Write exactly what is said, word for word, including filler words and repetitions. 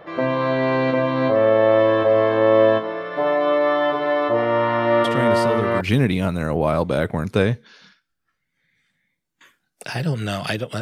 Trying to sell their virginity on there a while back, weren't they? I don't know. I don't.